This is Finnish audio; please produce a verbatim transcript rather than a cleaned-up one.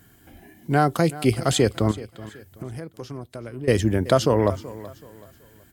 Nämä kaikki asiat on, on helppo sanoa tällä yleisyyden tasolla.